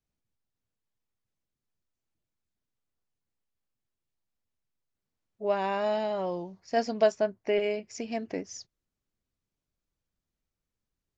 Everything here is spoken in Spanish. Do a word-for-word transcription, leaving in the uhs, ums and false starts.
Wow, o sea, son bastante exigentes.